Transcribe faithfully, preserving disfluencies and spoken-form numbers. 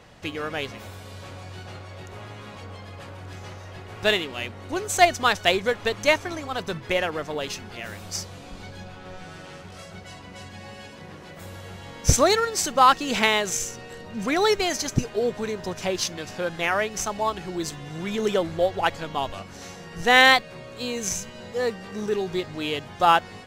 but you're amazing. But anyway, wouldn't say it's my favourite, but definitely one of the better Revelation pairings. Selena and Tsubaki has... Really, there's just the awkward implication of her marrying someone who is really a lot like her mother. That is a little bit weird, but